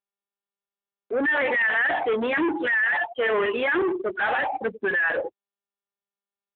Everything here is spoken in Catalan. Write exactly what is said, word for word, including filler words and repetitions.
Una vegada teníem clar que volíem tocar estructural.